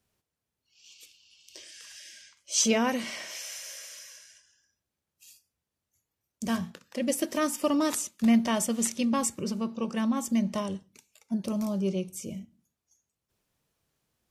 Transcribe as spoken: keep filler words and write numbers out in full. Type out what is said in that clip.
Și iar, da, trebuie să transformați mental, să vă schimbați, să vă programați mental într-o nouă direcție.